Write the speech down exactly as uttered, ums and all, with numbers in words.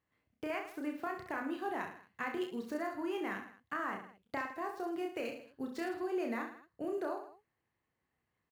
tax refund ᱠᱟᱹᱢᱤᱦᱚᱨᱟ ᱟᱹᱰᱤ ᱩᱥᱟᱹᱨᱟ ᱦᱩᱭᱮᱱᱟ ᱟᱨ ᱴᱟᱠᱟ ᱥᱚᱸᱜᱮᱛᱮ ᱩᱪᱟᱹᱲ ᱦᱩᱭ ᱞᱮᱱᱟ ᱩᱱᱫᱚ